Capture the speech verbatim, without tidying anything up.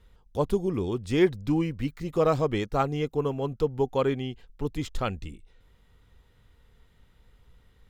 কতগুলো জেড দুই বিক্রি করা হবে তা নিয়ে কোনো মন্তব্য করেনি প্রতিষ্ঠানটি